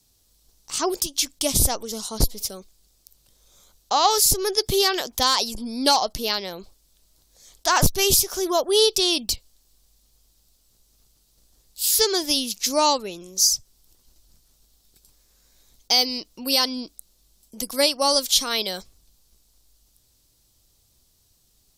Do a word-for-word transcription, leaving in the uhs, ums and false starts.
How did you guess that was a hospital? Oh, some of the piano. That is not a piano. That's basically what we did. Some of these drawings. Um, we had the Great Wall of China.